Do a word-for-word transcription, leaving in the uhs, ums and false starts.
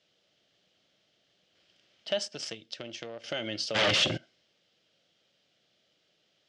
Test the seat to ensure a firm installation.